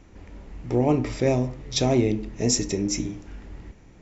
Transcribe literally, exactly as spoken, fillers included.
Braun Buffel Giant and Certainty